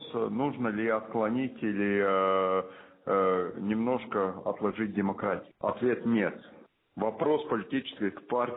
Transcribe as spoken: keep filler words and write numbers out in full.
нужно ли отклонить или э, э, немножко отложить демократию. Ответ нет. Вопрос политических партий